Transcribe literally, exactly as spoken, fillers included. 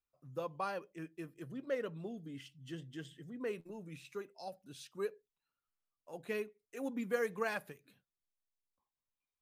the Bible. If if we made a movie, just just if we made movies straight off the script, okay, it would be very graphic.